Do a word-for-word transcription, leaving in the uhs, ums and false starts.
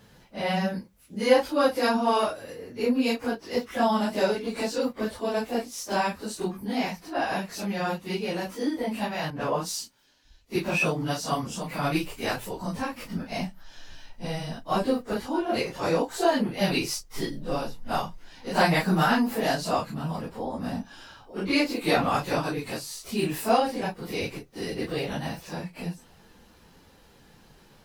Eh, det jag tror att jag har, det är mer på ett, ett plan att jag lyckas upprätthålla ett väldigt starkt och stort nätverk som gör att vi hela tiden kan vända oss till personer som, som kan vara viktiga att få kontakt med. Eh, och att upprätthålla det tar ju också en, en viss tid och ja, ett engagemang för den saken man håller på med. Och det tycker jag nog att jag har lyckats tillföra till apoteket, det, det breda nätverket.